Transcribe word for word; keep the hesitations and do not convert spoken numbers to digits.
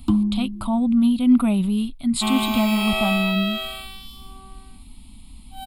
Take cold meat and gravy and stew together with onion.